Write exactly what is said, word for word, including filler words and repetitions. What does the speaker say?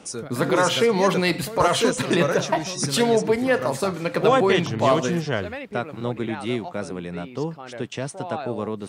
За гроши можно и без парашюта летать. Почему бы нет, особенно когда Боинг падает. Мне очень жаль. Так много людей указывали на то, что часто такого рода